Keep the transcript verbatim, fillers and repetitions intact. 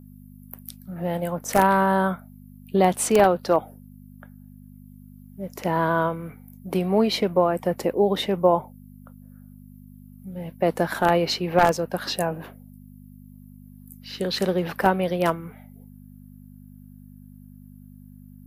ואני רוצה להציע אותו, את הדימוי שבו, את התיאור שבו, בפתח הישיבה הזאת עכשיו. שיר של רבקה מרים.